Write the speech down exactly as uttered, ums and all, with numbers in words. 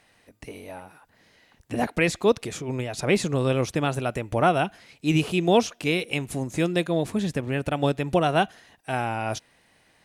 de, uh, de Dak Prescott, que es uno, ya sabéis, es uno de los temas de la temporada, y dijimos que en función de cómo fuese este primer tramo de temporada, uh,